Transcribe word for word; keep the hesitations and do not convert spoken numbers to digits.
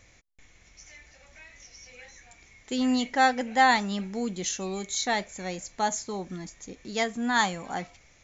ты никогда не будешь улучшать свои способности я знаю афина